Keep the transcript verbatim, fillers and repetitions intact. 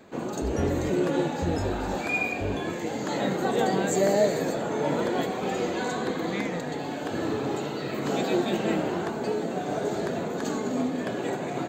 जय